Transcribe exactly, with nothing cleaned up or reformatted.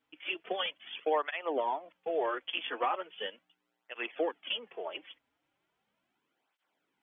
Two points for Magdalong for Keisha Robinson. It'll be fourteen points.